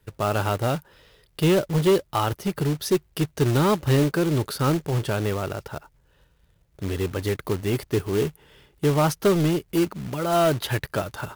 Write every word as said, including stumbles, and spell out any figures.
पा रहा था कि यह मुझे आर्थिक रूप से कितना भयंकर नुकसान पहुंचाने वाला था। मेरे बजट को देखते हुए यह वास्तव में एक बड़ा झटका था।